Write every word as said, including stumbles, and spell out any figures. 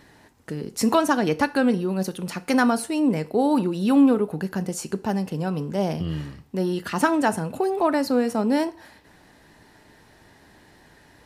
그 증권사가 예탁금을 이용해서 좀 작게나마 수익 내고 요 이용료를 고객한테 지급하는 개념인데 음. 근데 이 가상자산 코인 거래소에서는